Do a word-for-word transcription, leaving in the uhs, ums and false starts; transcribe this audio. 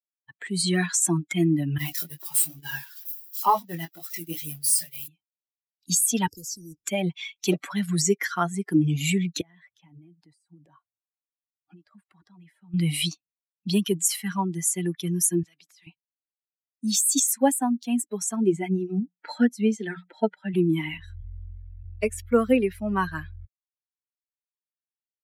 à plusieurs centaines de mètres de profondeur, hors de la portée des rayons du soleil. Ici, la pression est telle qu'elle pourrait vous écraser comme une vulgaire canette de soda. On y trouve pourtant des formes de vie, bien que différentes de celles auxquelles nous sommes habitués. Ici, soixante-quinze pour cent des animaux produisent leur propre lumière. Explorez les fonds marins.